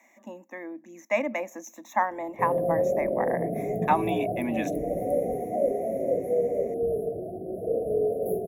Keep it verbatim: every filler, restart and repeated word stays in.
looking through these databases to determine how diverse they were. How many images